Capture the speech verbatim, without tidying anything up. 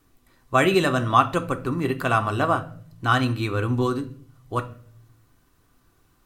வழியில் அவன் மாற்றப்பட்டும் இருக்கலாம் அல்லவா? நான் இங்கே வரும்போது ஒ